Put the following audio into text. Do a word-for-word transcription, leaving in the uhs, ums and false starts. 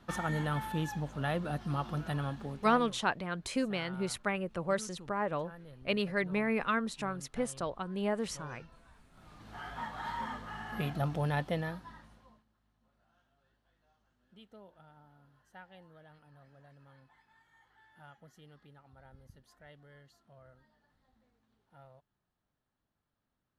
sa kanilang Facebook Live at mapunta naman po. Ronald shot down two men who sprang at the horse's bridle, and he heard Mary Armstrong's pistol on the other side. Wait lang po natin ha. Dito uh, sa akin walang ano, wala namang uh, kung sino pinakamaraming subscribers or uh,